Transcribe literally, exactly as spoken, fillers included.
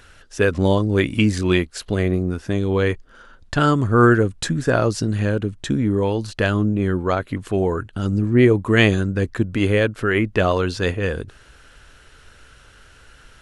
said Longley, easily explaining the thing away. Tom heard of two thousand head of two-year-olds down near Rocky Ford on the Rio Grande that could be had for eight dollars a head.